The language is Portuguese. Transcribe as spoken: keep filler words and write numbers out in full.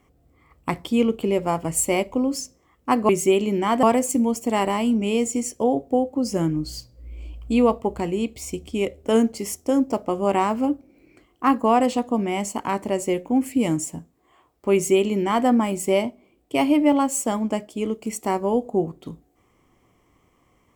Aquilo que levava séculos, agora ele nada agora se mostrará em meses ou poucos anos. E o Apocalipse, que antes tanto apavorava, agora já começa a trazer confiança, pois ele nada mais é que a revelação daquilo que estava oculto.